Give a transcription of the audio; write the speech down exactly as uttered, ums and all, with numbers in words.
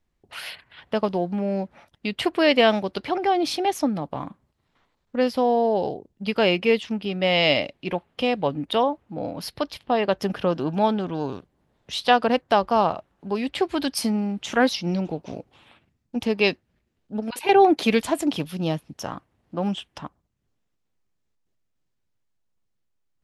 내가 너무 유튜브에 대한 것도 편견이 심했었나 봐. 그래서 네가 얘기해 준 김에 이렇게 먼저 뭐 스포티파이 같은 그런 음원으로 시작을 했다가 뭐 유튜브도 진출할 수 있는 거고 되게 뭔가 새로운 길을 찾은 기분이야, 진짜. 너무 좋다.